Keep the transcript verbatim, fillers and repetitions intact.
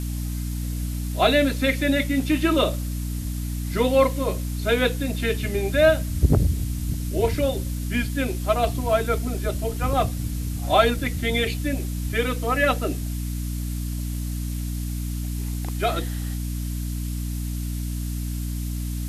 Al эми seksen экинчи жылы Жогорку Советтин чечиминде ошол биздин Кара Суу айыл өкмүнүн же Токжаңак айылдык кеңештин территориясын